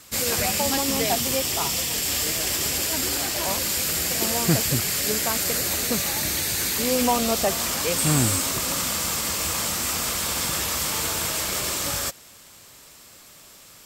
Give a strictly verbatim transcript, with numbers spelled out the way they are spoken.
本物の滝ですか？本物の滝、循環してる。幽門の滝です。うん